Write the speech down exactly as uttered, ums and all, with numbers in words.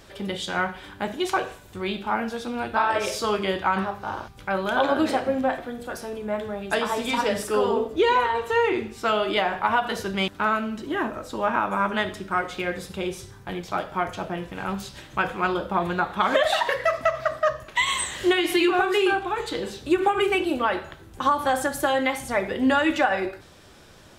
conditioner. I think it's like three pounds or something like that. I, it's so good. I have that. I love it. Oh my gosh, that brings back, brings back so many memories. I used I to use it in school. school. Yeah, yeah, me too. So yeah, I have this with me, and yeah, that's all I have. I have an empty pouch here just in case I need to like pouch up anything else. Might put my lip balm in that pouch. No, so you're probably pouches. You're probably thinking like half that stuff's so unnecessary, but no joke.